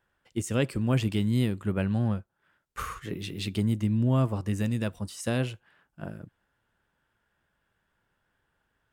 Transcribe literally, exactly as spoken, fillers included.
Et c'est vrai que moi, j'ai gagné euh, globalement, euh, pff, j'ai j'ai- j'ai gagné des mois, voire des années d'apprentissage. euh,